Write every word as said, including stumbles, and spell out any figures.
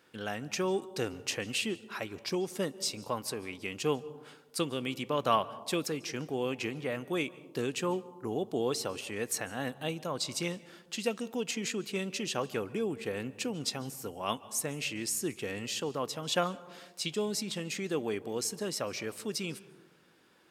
兰州等城市还有州份情况最为严重。综合媒体报道，就在全国仍然为德州罗伯小学惨案哀悼期间，芝加哥过去数天至少有六人中枪死亡，三十四人受到枪伤，其中西城区的韦伯斯特小学附近